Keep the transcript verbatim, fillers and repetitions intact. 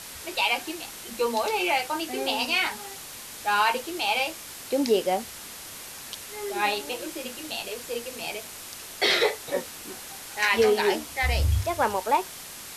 Nó chạy ra kiếm mẹ. Chuột mũi đi rồi con đi kiếm ừ. mẹ nha. Rồi đi kiếm mẹ đi. Trúng việc hả? Rồi bé Uxi đi kiếm mẹ đi, Uxi đi kiếm mẹ đi. Rồi con gọi ra đi. Chắc là một lát.